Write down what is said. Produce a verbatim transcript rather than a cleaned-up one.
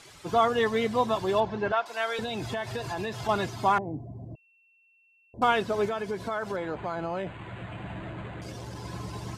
It was already a rebuild, but we opened it up and everything, checked it, and this one is fine. Fine, so we got a good carburetor finally.